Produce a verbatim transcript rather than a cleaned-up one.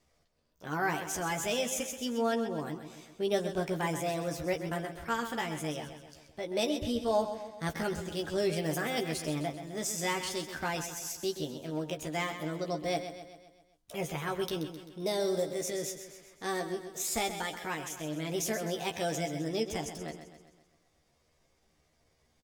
All right, so Isaiah sixty-one one, we know the book of Isaiah was written by the prophet Isaiah. But many people have come to the conclusion, as I understand it, that this is actually Christ speaking, and we'll get to that in a little bit, as to how we can know that this is um, said by Christ, amen. He certainly echoes it in the New Testament.